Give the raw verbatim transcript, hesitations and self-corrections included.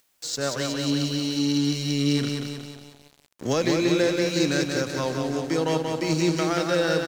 السعير وللذين كفروا بربهم عذاب